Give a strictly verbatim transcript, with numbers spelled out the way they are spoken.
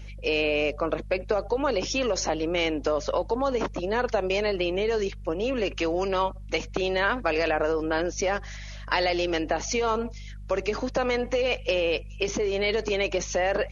eh, con respecto a cómo elegir los alimentos o cómo destinar también el dinero disponible que uno destina, valga la redundancia, a la alimentación, porque justamente eh, ese dinero tiene que ser